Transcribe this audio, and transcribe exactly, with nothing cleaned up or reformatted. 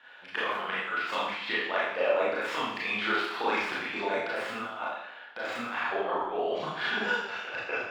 government or some shit like that. Like, that's some dangerous place to be. Like, that's not, that's not how I roll.